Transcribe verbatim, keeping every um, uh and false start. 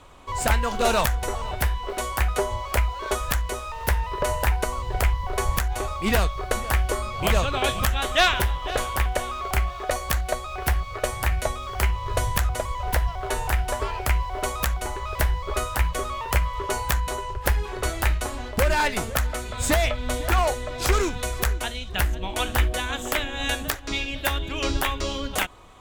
صندوق دارا میلاد میلاد برو علی سه دو شروع علی دست ما آن دستم میلاد رو نامو